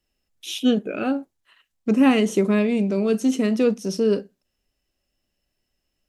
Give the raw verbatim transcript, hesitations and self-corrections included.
是的，不太喜欢运动。我之前就只是